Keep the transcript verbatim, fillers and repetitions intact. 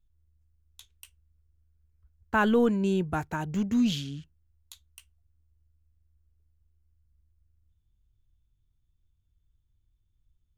Ta ló ni bàtà dúdú yìí?